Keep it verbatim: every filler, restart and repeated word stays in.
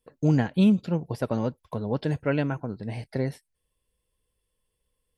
una intro, o sea, cuando, vos- cuando vos tenés problemas, cuando tenés estrés,